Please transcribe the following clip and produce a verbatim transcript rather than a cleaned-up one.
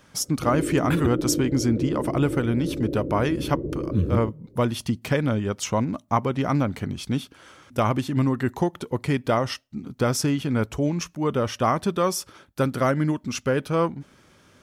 ersten drei, vier angehört, deswegen sind die auf alle Fälle nicht mit dabei. Ich habe, mhm. äh, weil ich die kenne jetzt schon, aber die anderen kenne ich nicht. Da habe ich immer nur geguckt, okay, da, da sehe ich in der Tonspur, da startet das, dann drei Minuten später